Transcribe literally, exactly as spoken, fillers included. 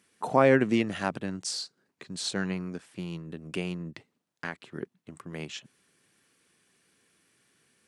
inquired of the inhabitants concerning the fiend and gained accurate information.